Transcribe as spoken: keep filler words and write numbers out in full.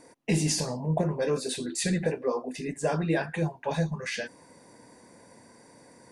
Esistono comunque numerose soluzioni per blog utilizzabili anche con poche conoscenze.